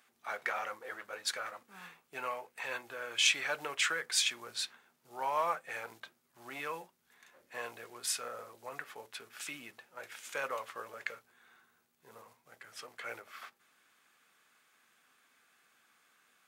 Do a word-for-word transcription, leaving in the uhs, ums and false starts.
I've got them, everybody's got them, right. you know, and uh, she had no tricks. She was raw and real, and it was uh, wonderful to feed. I fed off her like a, you know, like a, some kind of